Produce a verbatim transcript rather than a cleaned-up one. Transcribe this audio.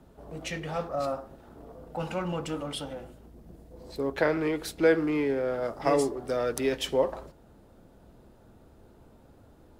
It should have a control module also here. So can you explain me uh, how yes. the D H work?